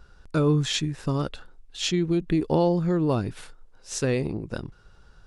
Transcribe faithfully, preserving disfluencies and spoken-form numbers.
Oh, she thought she would be all her life saying them.